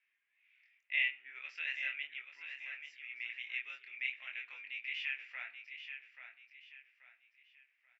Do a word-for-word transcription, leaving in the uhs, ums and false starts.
And we will also examine improvements we may be able to make on the communication front.